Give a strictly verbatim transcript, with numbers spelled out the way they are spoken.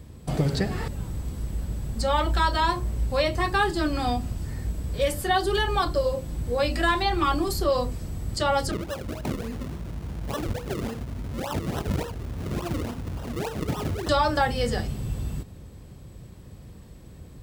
জল কাদা হয়ে থাকার জন্য এসরাজুলের মতো ওই গ্রামের মানুষও চলাচল জল দাঁড়িয়ে যায়।